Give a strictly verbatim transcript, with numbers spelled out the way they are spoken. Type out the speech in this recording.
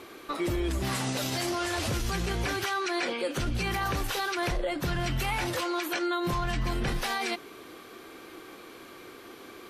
Yo tengo la culpa que tú llames, que tú quieras buscarme. Recuerda que uno se enamora con detalle.